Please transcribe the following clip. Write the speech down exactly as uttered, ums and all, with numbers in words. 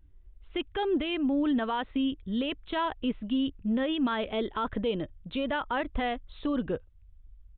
सिक्किम दे मूल नवासी लेप्चा इसगी नई माए एल आखदे न, जेह्‌दा अर्थ ऐ सुर्ग।